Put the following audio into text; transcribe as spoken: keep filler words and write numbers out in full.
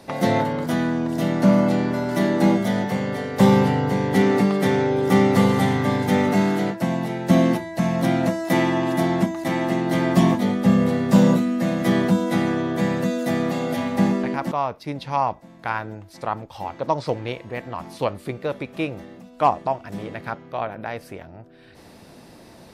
ก็ชื่นชอบการสตรัมคอร์ดก็ต้องทรงนี้ Red Knot ส่วน Finger Picking ก็ต้องอันนี้นะครับก็ได้เสียง